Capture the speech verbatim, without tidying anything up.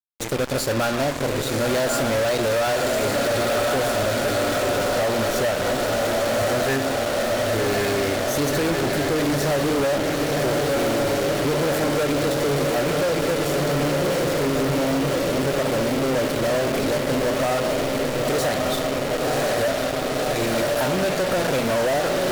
Espero otra semana, porque si no ya se me va a elevar y va a iniciar, ¿no? Entonces, eh, sí estoy un poquito en esa duda. Yo, por ejemplo, ahorita estoy, ahorita, ahorita recientemente estoy en un, un departamento alquilado que ya tengo acá tres años. ¿Ya? Eh, a mí me toca renovar